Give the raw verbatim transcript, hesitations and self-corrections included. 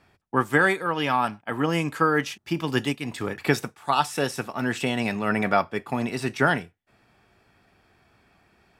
We're very early on. I really encourage people to dig into it because the process of understanding and learning about Bitcoin is a journey.